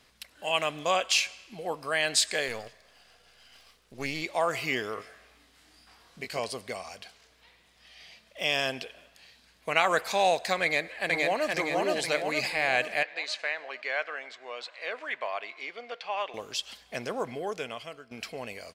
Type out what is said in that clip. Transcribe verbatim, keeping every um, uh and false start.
On a much more grand scale, we are here because of God. And when I recall coming in, and one of the rules that we had at these family gatherings was everybody, even the toddlers, and there were more than one hundred twenty of